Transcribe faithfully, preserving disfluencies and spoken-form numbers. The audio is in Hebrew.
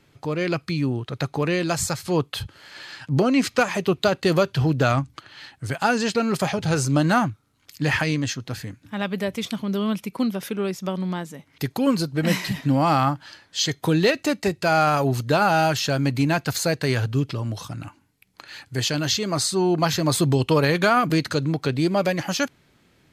קורא לפיוט, אתה קורא לשפות. בוא נפתח את אותה תיבת הודא, ואז יש לנו לפחות הזמנה לחיים משותפים. עלה בדעתי שאנחנו מדברים על תיקון, ואפילו לא הסברנו מה זה. תיקון זאת באמת תנועה שקולטת את העובדה שהמדינה תפסה את היהדות לא מוכנה. ושאנשים עשו מה שהם עשו באותו רגע, והתקדמו קדימה, ואני חושב